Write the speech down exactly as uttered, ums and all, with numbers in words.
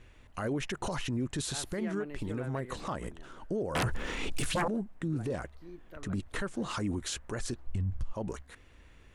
I wish to caution you to suspend your opinion of my client, or, if you won't do that, to be careful how you express it in public.